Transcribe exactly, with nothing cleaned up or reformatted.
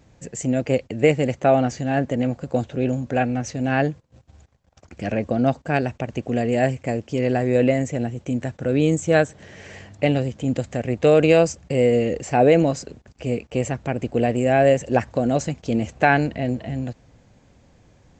sino que desde el Estado Nacional tenemos que construir un plan nacional que reconozca las particularidades que adquiere la violencia en las distintas provincias, en los distintos territorios. Eh, sabemos que, que esas particularidades las conocen quienes están en, en los